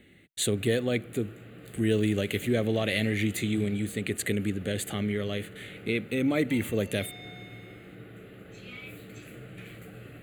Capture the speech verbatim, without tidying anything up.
So get like the really like if you have a lot of energy to you and you think it's gonna be the best time of your life, it it might be for like that